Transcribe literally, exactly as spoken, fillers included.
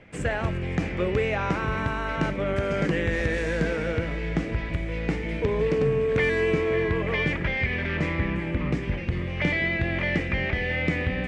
Self, but we are burning.